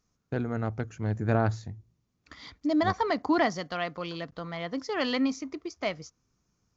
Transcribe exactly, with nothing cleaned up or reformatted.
θέλουμε να παίξουμε τη δράση. Ναι, εμένα θα με κούραζε τώρα η πολλή λεπτομέρεια. Δεν ξέρω, Ελένη, εσύ τι πιστεύεις?